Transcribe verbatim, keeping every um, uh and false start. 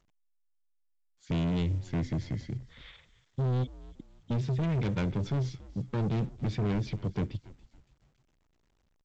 Sí, sí, sí, sí, sí. Y, y eso sí me encanta. Entonces, ponte escenarios hipotéticos.